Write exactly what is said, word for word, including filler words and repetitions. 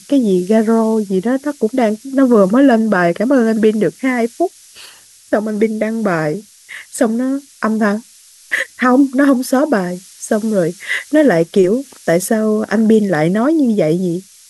cái gì Garo gì đó, nó cũng đang, nó vừa mới lên bài cảm ơn anh Bin được hai phút, xong anh Bin đăng bài, xong nó âm thầm không, nó không xóa bài, xong rồi nó lại kiểu tại sao anh Bin lại nói như vậy nhỉ?